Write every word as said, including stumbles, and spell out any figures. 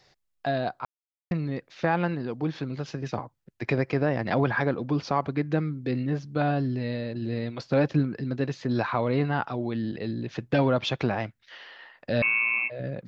آه، ان فعلا القبول في المدرسه دي صعب. ده كده كده يعني اول حاجه القبول صعب جدا بالنسبه ل- لمستويات الم- المدارس اللي حوالينا او ال- اللي في الدوله بشكل عام. آه،